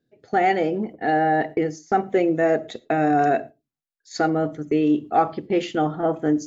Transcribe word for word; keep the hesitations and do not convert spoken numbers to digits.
planning uh, is something that uh, some of the occupational health and